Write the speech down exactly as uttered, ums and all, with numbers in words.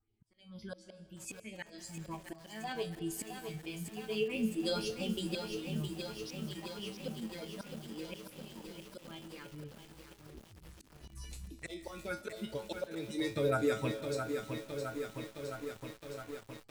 Tenemos los veintisiete grados en Ponferrada, veintiséis en Tenerife y veintidós en Villos, en Villos, en Villos, en Villos, variable. En cuanto al tráfico, el mantenimiento de la vía, por toda la vía, por toda la vía, por toda la vía, por toda la vía, por